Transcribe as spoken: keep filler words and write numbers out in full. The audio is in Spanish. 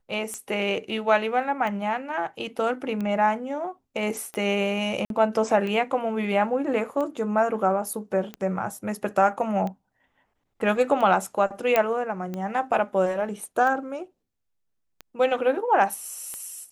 Este, igual iba en la mañana y todo el primer año, este, en cuanto salía, como vivía muy lejos, yo madrugaba súper de más. Me despertaba como, creo que como a las cuatro y algo de la mañana para poder alistarme. Bueno, creo que como a las